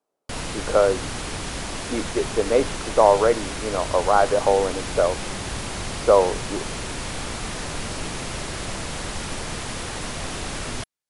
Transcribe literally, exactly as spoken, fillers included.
because the, the, the Matrix is already, you know, a rabbit hole in itself. So